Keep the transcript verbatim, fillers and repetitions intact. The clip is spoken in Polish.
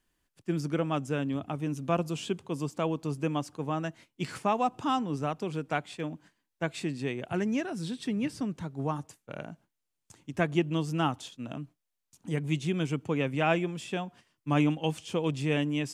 w tym zgromadzeniu, a więc bardzo szybko zostało to zdemaskowane i chwała Panu za to, że tak się, tak się dzieje. Ale nieraz rzeczy nie są tak łatwe i tak jednoznaczne. Jak widzimy, że pojawiają się, mają owcze odzienie,